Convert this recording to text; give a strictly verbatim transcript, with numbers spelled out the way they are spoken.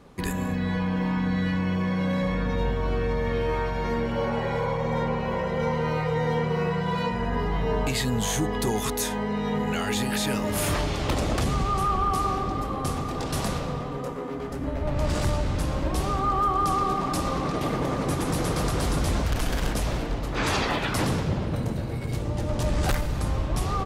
Is een zoektocht naar zichzelf.